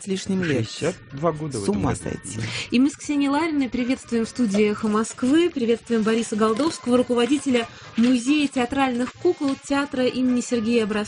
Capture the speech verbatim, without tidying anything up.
с лишним лет. шестьдесят два года. С ума сойти. И мы с Ксенией Лариной приветствуем в студии «Эхо Москвы», приветствуем Бориса Голдовского, руководителя Музея театральных кукол театра имени Сергея Образцова.